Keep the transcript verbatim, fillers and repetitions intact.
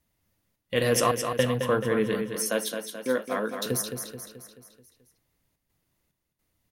It has often been incorporated into secular art.